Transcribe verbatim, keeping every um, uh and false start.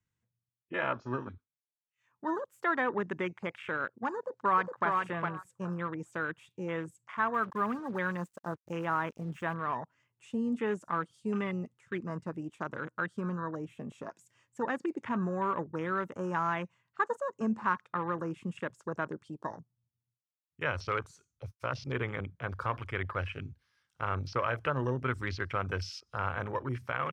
Yeah, absolutely. Well, let's start out with the big picture. One of the broad questions in your research is how our growing awareness of A I in general changes our human treatment of each other, our human relationships. So as we become more aware of A I, how does that impact our relationships with other people? Yeah, so it's a fascinating and, and complicated question. Um, so I've done a little bit of research on this, uh, and what we found